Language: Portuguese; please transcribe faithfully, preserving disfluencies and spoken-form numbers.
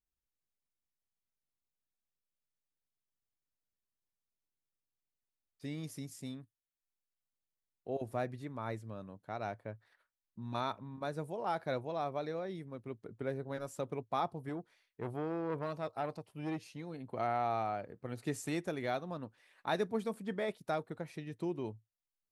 Sim, sim, sim. Ô, vibe demais, mano. Caraca. Ma- Mas eu vou lá, cara. Eu vou lá. Valeu aí, mano, pelo- pela recomendação, pelo papo, viu? Eu vou, eu vou anotar, anotar tudo direitinho, em- ah, pra não esquecer, tá ligado, mano? Aí depois dá um feedback, tá? O que eu achei de tudo.